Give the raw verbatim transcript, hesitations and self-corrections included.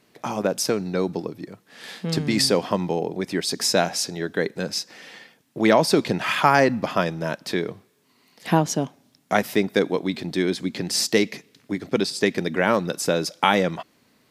oh, that's so noble of you mm. to be so humble with your success and your greatness. We also can hide behind that too. How so? I think that what we can do is we can stake, we can put a stake in the ground that says, I am